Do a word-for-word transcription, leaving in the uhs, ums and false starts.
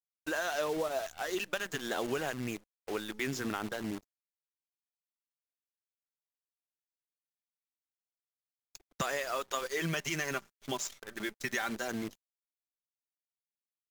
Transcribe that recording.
لا هو ايه البلد اللي اولها النيل واللي بينزل من عندها النيل؟ طب ايه أو طب ايه المدينة هنا في مصر اللي بيبتدي عندها النيل؟